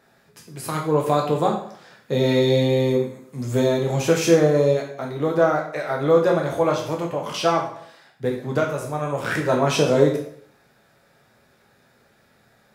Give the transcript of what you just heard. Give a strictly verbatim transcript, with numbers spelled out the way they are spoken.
בסך הכל הופעה טובה, ואני חושב שאני לא יודע, אני לא יודע אם אני יכול להשוות אותו עכשיו, בנקודת הזמן הנוכחית על מה שראיתי.